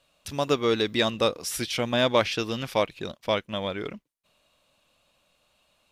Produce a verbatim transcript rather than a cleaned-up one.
hayatıma da böyle bir anda sıçramaya başladığını fark, farkına varıyorum.